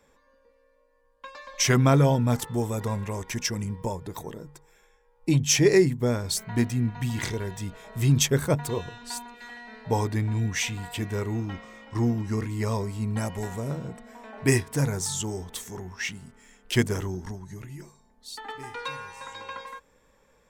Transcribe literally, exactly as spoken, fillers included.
چه ملامت بود آن را که چنین باده خورد. این چه عیب است بدین بیخردی، وین چه خطاست. باده نوشی که در او روی و ریایی نبود، بهتر از زهد فروشی که در او روی و ریاست.